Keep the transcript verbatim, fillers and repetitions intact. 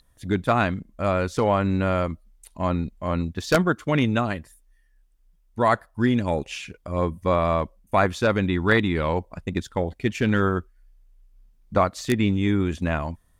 it's a good time. Uh, so on uh, on on December twenty-ninth, Brock Greenhalgh of uh, five seventy Radio, I think it's called Kitchener dot City News now,